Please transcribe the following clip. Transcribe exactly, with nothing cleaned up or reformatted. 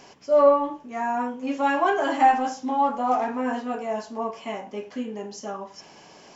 So ya if I want to have a small dog I might as well get a small cat they clean themselves